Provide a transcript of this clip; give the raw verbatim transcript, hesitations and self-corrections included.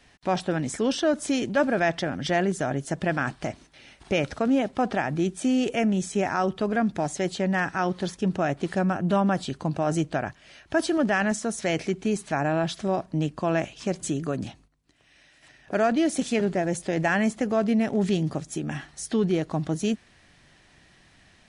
Poštovani slušalci, dobroveče vam želi Zorica Premate. Petkom je, po tradiciji, emisija Autogram posvećena autorskim poetikama domaćih kompozitora, pa ćemo danas osvetliti stvaralaštvo Nikole Hercigonje. Rodio se hiljadu devetsto jedanaeste. godine u Vinkovcima, studije kompozicije